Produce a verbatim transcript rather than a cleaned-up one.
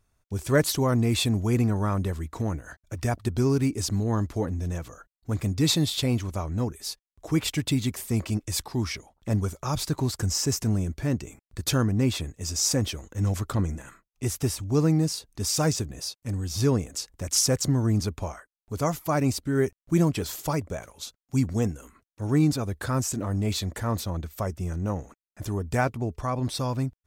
With threats to our nation waiting around every corner, adaptability is more important than ever. When conditions change without notice, quick strategic thinking is crucial. And with obstacles consistently impending, determination is essential in overcoming them. It's this willingness, decisiveness, and resilience that sets Marines apart. With our fighting spirit, we don't just fight battles, we win them. Marines are the constant our nation counts on to fight the unknown. And through adaptable problem solving,